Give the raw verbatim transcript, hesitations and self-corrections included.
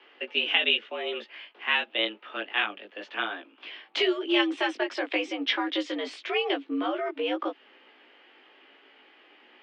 Like the heavy flames have been put out at this time. Two young suspects are facing charges in a string of motor vehicle